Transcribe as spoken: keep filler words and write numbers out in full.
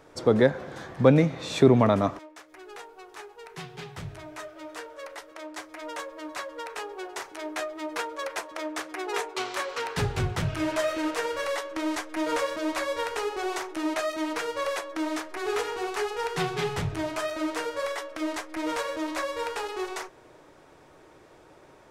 ಬಗ್ಗೆ ಬನ್ನಿ ಶುರು ಮಾಡೋಣ.